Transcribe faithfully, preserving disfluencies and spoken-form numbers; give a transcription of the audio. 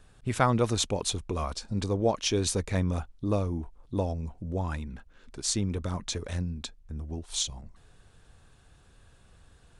He found other spots of blood, and to the watchers there came a low, long whine that seemed about to end in the wolf song.